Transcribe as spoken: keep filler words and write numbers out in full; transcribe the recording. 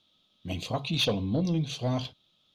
Mijn fractie zal een mondelinge vraag...